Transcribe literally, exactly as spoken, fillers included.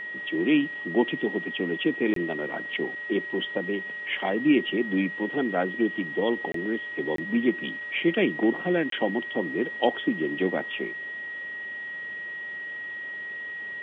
জোরেই গঠিত হতে চলেছে তেলেঙ্গানা রাজ্য। এ প্রস্তাবে সায় দিয়েছে দুই প্রধান রাজনৈতিক দল কংগ্রেস এবং বিজেপি। সেটাই গোর্খাল্যান্ড সমর্থকদের অক্সিজেন যোগাচ্ছে।